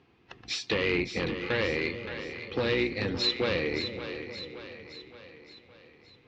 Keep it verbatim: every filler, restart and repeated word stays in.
Stay and pray, play and sway.